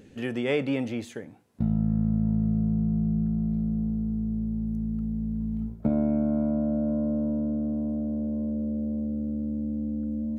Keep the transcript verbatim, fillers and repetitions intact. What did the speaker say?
Do the A, D, and G string.